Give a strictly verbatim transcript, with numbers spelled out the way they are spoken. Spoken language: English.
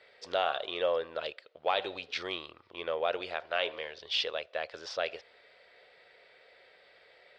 It's not, you know, and like, why do we dream? You know, why do we have nightmares and shit like that? Because it's like,